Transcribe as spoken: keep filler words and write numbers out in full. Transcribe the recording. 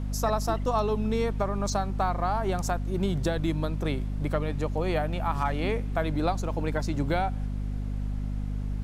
salah satu alumni Taruna Nusantara yang saat ini jadi menteri di kabinet Jokowi, yakni A H Y, tadi bilang sudah komunikasi juga